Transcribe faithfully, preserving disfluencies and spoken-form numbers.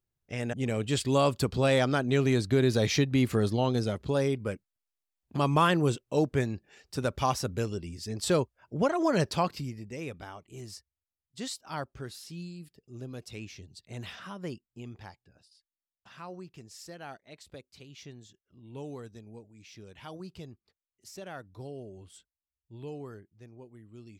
and, you know, just love to play. I'm not nearly as good as I should be for as long as I've played, but my mind was open to the possibilities. And so what I want to talk to you today about is just our perceived limitations and how they impact us, how we can set our expectations lower than what we should, how we can set our goals lower than what we really